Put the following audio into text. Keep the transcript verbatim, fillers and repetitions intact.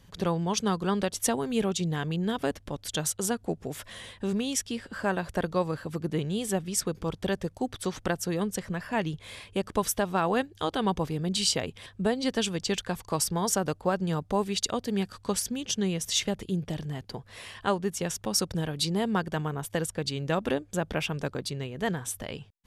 którą można oglądać całymi rodzinami, nawet podczas zakupów. W miejskich halach targowych w Gdyni zawisły portrety kupców pracujących na hali. Jak powstawały, o tym opowiemy dzisiaj. Będzie też wycieczka w kosmos, a dokładnie opowieść o tym, jak kosmiczny jest świat internetu. Audycja Sposób na rodzinę. Magda Manasterska, dzień dobry. Zapraszam do godziny jedenastej.